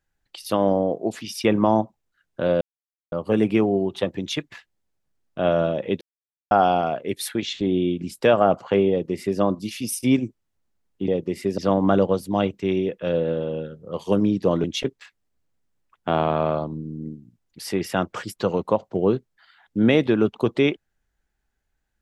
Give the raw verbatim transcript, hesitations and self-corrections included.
qui sont officiellement euh, relégués au Championship. Euh, et à Ipswich et Leicester, après des saisons difficiles, il y a des saisons ont malheureusement été euh, remis dans le Championship. Euh, c'est, c'est un triste record pour eux. Mais de l'autre côté,